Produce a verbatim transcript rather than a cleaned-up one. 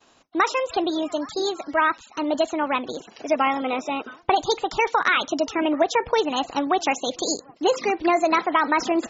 Mushrooms can be used in teas, broths, and medicinal remedies. Is it bioluminescent? But it takes a careful eye to determine which are poisonous and which are safe to eat. This group knows enough about mushrooms